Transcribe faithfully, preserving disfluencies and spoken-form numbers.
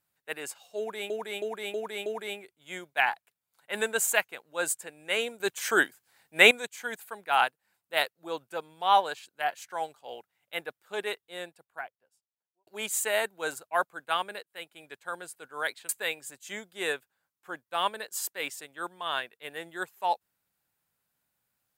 that is holding, holding, holding, holding, holding you back. And then the second was to name the truth. Name the truth from God that will demolish that stronghold and to put it into practice. What we said was our predominant thinking determines the direction. Things that you give predominant space in your mind and in your thought